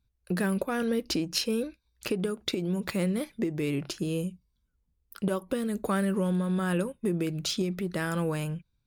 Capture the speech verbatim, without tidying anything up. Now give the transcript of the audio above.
Gang kwan me tic cing ki dog tic mukene bebedo tye dok bene kwan i rom ma malo bebedo tye pi dano weng.